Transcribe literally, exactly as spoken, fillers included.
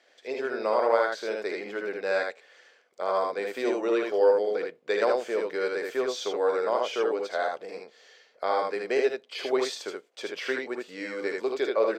injured in an auto accident, they injured their neck. Um, they feel really horrible. They they don't feel good. They feel sore. They're not sure what's happening. Um, they've made a choice to, to treat with you. They've looked at other